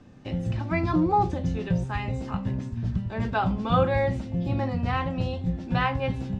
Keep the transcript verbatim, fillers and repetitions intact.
It's covering a multitude of science topics. Learn about motors, human anatomy, magnets,